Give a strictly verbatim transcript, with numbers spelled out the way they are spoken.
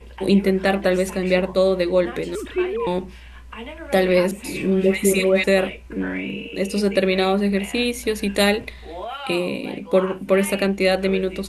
intentar tal vez cambiar todo de golpe, ¿no? O tal vez mm, decir voy a hacer mm, estos determinados ejercicios y tal, eh, por, por esta cantidad de minutos